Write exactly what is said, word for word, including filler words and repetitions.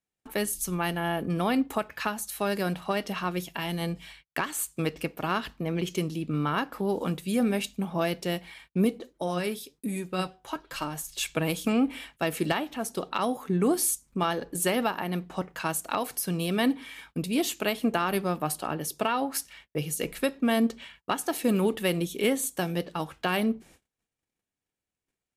zu meiner neuen Podcast-Folge und heute habe ich einen Gast mitgebracht, nämlich den lieben Marco, und wir möchten heute mit euch über Podcasts sprechen, weil vielleicht hast du auch Lust, mal selber einen Podcast aufzunehmen, und wir sprechen darüber, was du alles brauchst, welches Equipment, was dafür notwendig ist, damit auch dein